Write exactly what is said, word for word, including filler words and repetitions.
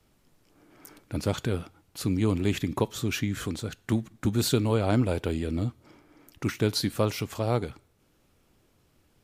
Dann sagt er zu mir und legt den Kopf so schief und sagt, du, du bist der neue Heimleiter hier, ne? Du stellst die falsche Frage.